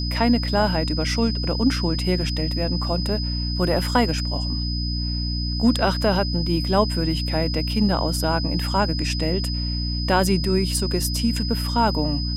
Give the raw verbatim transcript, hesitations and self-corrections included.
keine Klarheit über Schuld oder Unschuld hergestellt werden konnte, wurde er freigesprochen. Gutachter hatten die Glaubwürdigkeit der Kinderaussagen in Frage gestellt, da sie durch suggestive Befragung